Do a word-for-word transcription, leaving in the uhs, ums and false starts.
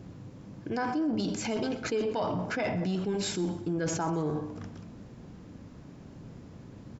Nothing beats having Claypot Crab Bee Hoon Soup in the summer.